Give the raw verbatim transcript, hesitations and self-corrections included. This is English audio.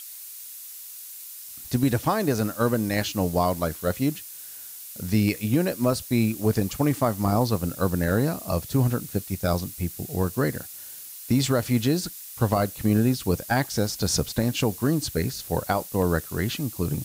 To be defined as an urban national wildlife refuge, the unit must be within twenty-five miles of an urban area of two hundred fifty thousand people or greater. These refuges provide communities with access to substantial green space for outdoor recreation, including